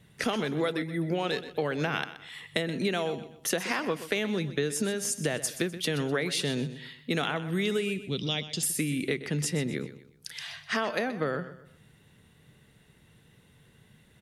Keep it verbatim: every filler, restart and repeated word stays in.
coming, whether you want it or not. And, you know, to have a family business that's fifth generation, you know, I really would like to see it continue. However,